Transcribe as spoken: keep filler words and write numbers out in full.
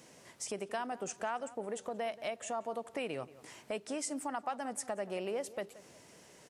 Σχετικά με τους κάδους που βρίσκονται έξω από το κτίριο. Εκεί, σύμφωνα πάντα με τις καταγγελίες,